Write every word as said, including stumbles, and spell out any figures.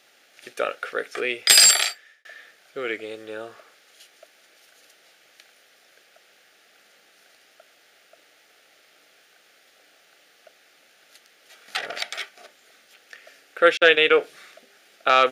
you've done it correctly. Do it again now. Right. Crochet needle. Uh,